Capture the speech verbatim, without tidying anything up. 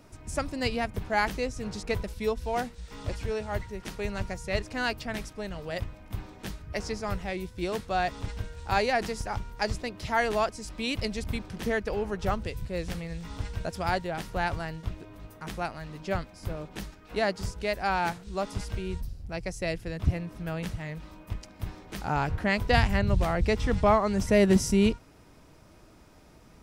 something that you have to practice and just get the feel for. It's really hard to explain, like I said. It's kind of like trying to explain a whip. It's just on how you feel, but uh, yeah, just uh, I just think carry lots of speed and just be prepared to over jump it, because I mean that's what I do. I flatline, I flatline the jump. So yeah, just get uh, lots of speed, like I said, for the tenth millionth time. Uh, crank that handlebar. Get your butt on the side of the seat.